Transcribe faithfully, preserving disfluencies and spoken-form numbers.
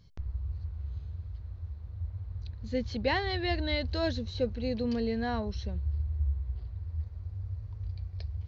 За тебя, наверное, тоже все придумали на уши.